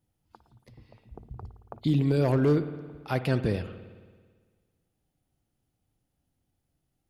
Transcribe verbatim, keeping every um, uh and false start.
Il meurt le à Quimper.